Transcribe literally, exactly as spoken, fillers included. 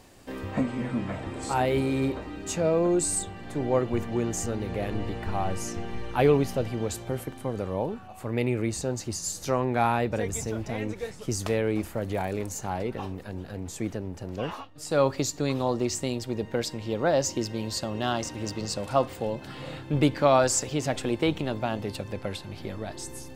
Have you ever made this? I chose to work with Wilson again because I always thought he was perfect for the role. For many reasons, he's a strong guy, but at the same time, he's very fragile inside and, and, and sweet and tender. So he's doing all these things with the person he arrests. He's being so nice and he's been so helpful because he's actually taking advantage of the person he arrests.